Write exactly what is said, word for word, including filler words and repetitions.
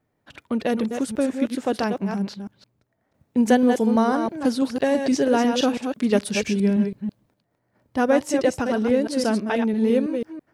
und er dem Fußball viel zu verdanken hat. In seinem Roman versucht er, diese Leidenschaft wiederzuspiegeln. Dabei zieht er Parallelen zu seinem eigenen Leben